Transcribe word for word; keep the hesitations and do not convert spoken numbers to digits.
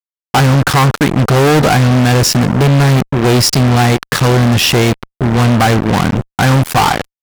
I own Concrete and Gold. I own Medicine at Midnight, Wasting Light, Color in the Shape, One by One. I own five.